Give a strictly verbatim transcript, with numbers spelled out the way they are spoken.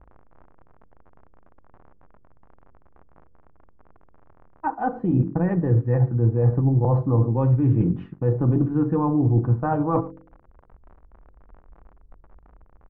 A- Assim, praia deserta, deserta, eu não gosto não, eu gosto de ver gente. Mas também não precisa ser uma muvuca, sabe? Uma